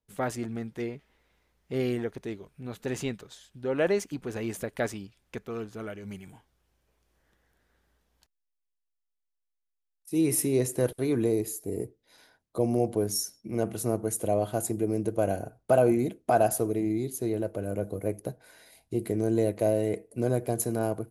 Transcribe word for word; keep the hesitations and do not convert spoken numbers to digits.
fácilmente, eh, lo que te digo, unos trescientos dólares y pues ahí está casi que todo el salario mínimo. Sí, sí, es terrible, este, cómo pues una persona pues trabaja simplemente para, para vivir, para sobrevivir sería la palabra correcta, y que no le acabe, no le alcance nada pues